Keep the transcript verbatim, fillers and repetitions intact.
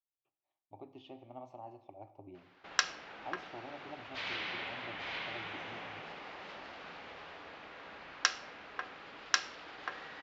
ما كنتش شايف إن أنا مثلًا عايز أدخل علاج طبيعي، عايز شغلانة كده مش هادخل طول عمري أشتغل بإيدي.